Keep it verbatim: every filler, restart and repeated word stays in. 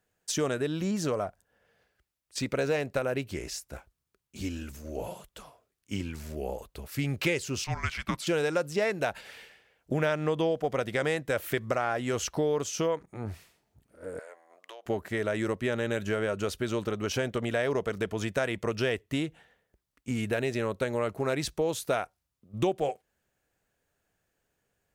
dell'isola, si presenta la richiesta. Il vuoto, il vuoto, finché su sollecitazione dell'azienda, un anno dopo, praticamente a febbraio scorso, eh, dopo che la European Energy aveva già speso oltre duecentomila euro per depositare i progetti, i danesi non ottengono alcuna risposta. Dopo